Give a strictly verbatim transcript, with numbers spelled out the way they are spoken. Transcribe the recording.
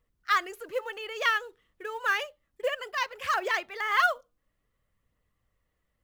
อ่านหนังสือพิมพ์วันนี้ได้ยังรู้ไหมเรื่องนั้นกลายเป็นข่าวใหญ่ไปแล้ว